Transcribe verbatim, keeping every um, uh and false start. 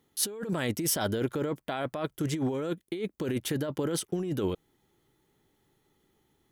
चड म्हायती सादर करप टाळपाक तुजी वळख एक परिच्छेदापरस उणी दवर.